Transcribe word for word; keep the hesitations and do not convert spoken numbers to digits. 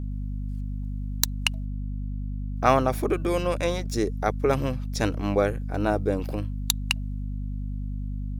Awonafo dodo no enye gye apla ho kyɛn mbar ana banku.